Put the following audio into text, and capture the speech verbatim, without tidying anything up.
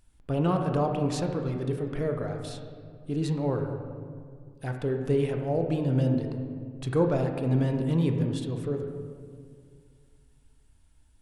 By not adopting separately the different paragraphs, it is in order, after they have all been amended, to go back and amend any of them still further.